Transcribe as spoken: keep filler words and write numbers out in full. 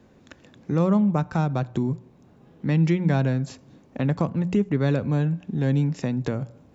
Lorong Bakar Batu, Mandarin Gardens and The Cognitive Development Learning Centre.